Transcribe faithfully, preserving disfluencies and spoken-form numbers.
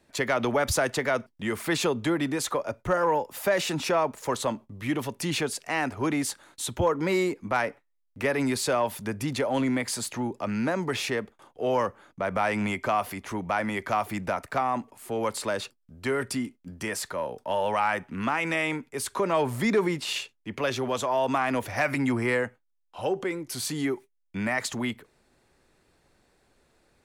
Check out the website, check out the official Dirty Disco apparel fashion shop for some beautiful t-shirts and hoodies. Support me by getting yourself the D J Only mixes through a membership or by buying me a coffee through buymeacoffee.com forward slash Dirty Disco. All right, my name is Kono Vidovic. The pleasure was all mine of having you here. Hoping to see you next week.